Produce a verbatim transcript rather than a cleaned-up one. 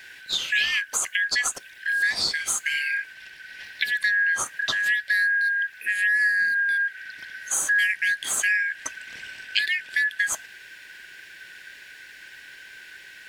Shrimps are just vicious there. Everything's driven and run and snare and surf. You don't think this